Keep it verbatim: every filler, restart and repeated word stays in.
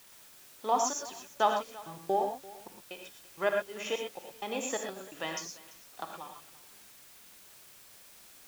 Losses resulting from war, revolution, or any similar events apply.